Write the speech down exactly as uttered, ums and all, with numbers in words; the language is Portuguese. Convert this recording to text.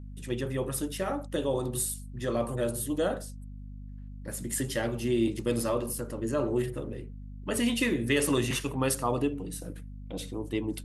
A gente vai de avião para Santiago, pegar o ônibus de lá para o resto dos lugares. Mas se bem que Santiago de, de Buenos Aires talvez é longe também. Mas a gente vê essa logística com mais calma depois, sabe? Acho que não tem muito